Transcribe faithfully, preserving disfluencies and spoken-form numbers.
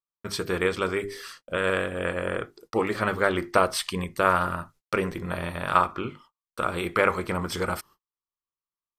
τις εταιρείες, δηλαδή ε, πολλοί είχαν βγάλει touch κινητά πριν την ε, Apple, τα υπέροχα εκείνα με τις γραφές